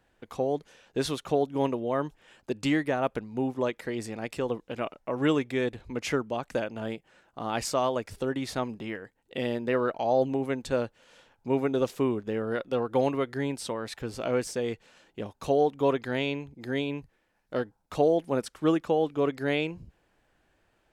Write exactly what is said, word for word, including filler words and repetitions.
cold. This was cold going to warm. The deer got up and moved like crazy, and I killed a, a really good mature buck that night. Uh, I saw like thirty some deer, and they were all moving to moving to the food. They were they were going to a green source, because I would say, you know, cold, go to grain, green, or cold, when it's really cold, go to grain,